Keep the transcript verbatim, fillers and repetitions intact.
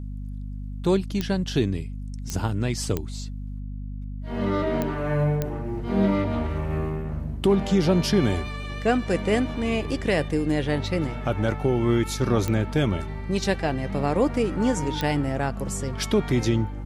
Толькі жанчыны з Ганнай Соўсь. Толькі жанчыны. Кампетэнтныя і крэатыўныя жанчыны. Абмяркоўваюць розныя тэмы. Нечаканыя павароты, незвычайныя ракурсы. Штотыдзень